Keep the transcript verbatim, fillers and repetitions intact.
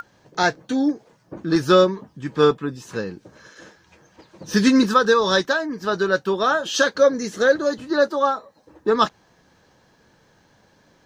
à tous les hommes du peuple d'Israël. C'est une mitzvah de Horaïta, une mitzvah de la Torah. Chaque homme d'Israël doit étudier la Torah. Il y a marqué